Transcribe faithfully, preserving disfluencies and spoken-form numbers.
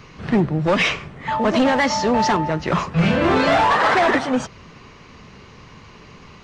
嗯，不会，我停留在食物上比较久。这不是你。